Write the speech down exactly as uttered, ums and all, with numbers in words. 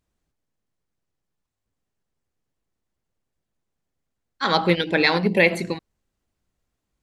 Ah, ma qui non parliamo di prezzi come...